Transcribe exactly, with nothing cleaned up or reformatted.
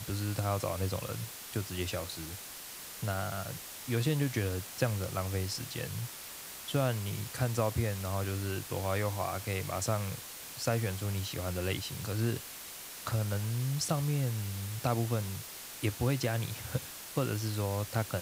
就是他要找的那种人就直接消失。那有些人就觉得这样子浪费时间，虽然你看照片，然后就是左滑右滑可以马上筛选出你喜欢的类型，可是可能上面大部分也不会加你，或者是说他可能